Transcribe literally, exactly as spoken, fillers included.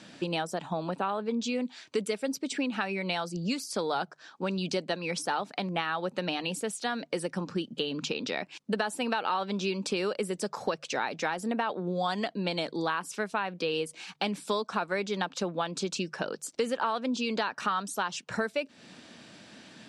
nails at home with Olive and June, the difference between how your nails used to look when you did them yourself and now with the Mani system is a complete game changer. The best thing about Olive and June too is it's a quick dry. Dries in about one minute, lasts for five days, and full coverage in up to one to two coats. Visit olive and june dot com slash perfect.